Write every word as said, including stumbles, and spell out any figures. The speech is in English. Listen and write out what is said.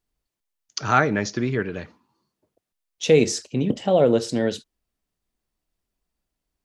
Hi, nice to be here today. Chase, can you tell our listeners